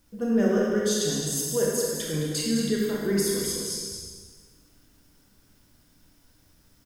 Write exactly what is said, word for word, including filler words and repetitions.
The mill at Bridgeton splits between two different resources.